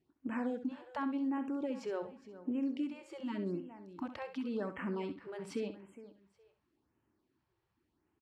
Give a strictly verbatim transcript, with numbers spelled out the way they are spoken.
भारतनि तामिलनाडु रायजोआव नीलगिरि जिल्लानि कटागिरियाव थानाय मोनसे